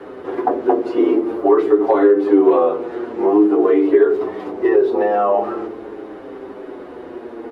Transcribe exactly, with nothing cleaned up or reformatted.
The T force required to uh, move the weight here is now